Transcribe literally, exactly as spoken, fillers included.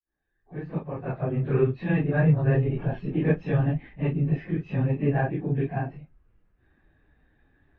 Questo porta a fare l'introduzione di vari modelli di classificazione e di descrizione dei dati pubblicati.